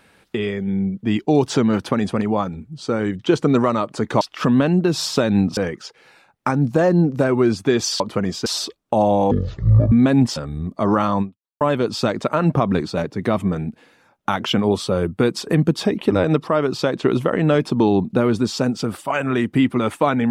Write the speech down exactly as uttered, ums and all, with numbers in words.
in the autumn of twenty twenty-one. So just in the run-up to COP, tremendous sense. And then there was this COP twenty-six of momentum around private sector and public sector government action also. But in particular, in the private sector, it was very notable. There was this sense of finally people are finding